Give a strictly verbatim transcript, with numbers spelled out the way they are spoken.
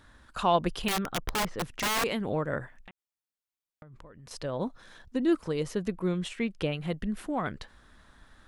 call became a place of joy and order. More important still, the nucleus of the Groome Street gang had been formed.